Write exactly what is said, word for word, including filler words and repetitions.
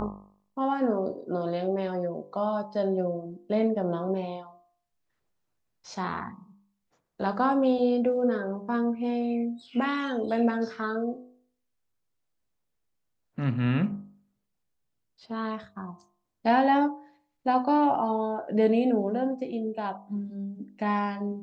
เพราะว่าหนูหนูเลี้ยงแมวอยู่ก็จะอยู่เล่นกับน้องแมวใช่แล้วก็มีดูหนังฟังเพลงบ้างเป็นบางครั้งอือหือใช่ค่ะแล้วแล้วแล้วก็เออเดี๋ยวนี้หนูเริ่มจะอินกับอืมการ